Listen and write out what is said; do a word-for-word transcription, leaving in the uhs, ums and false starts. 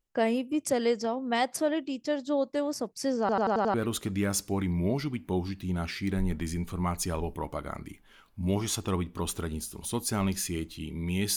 कहीं भी चले जाओ, मैथ्स वाले टीचर जो होते हैं वो सबसे ज्यादा. Ruské diaspory môžu byť použití na šírenie dezinformácií alebo propagandy. Môže sa to robiť prostredníctvom sociálnych sietí, miest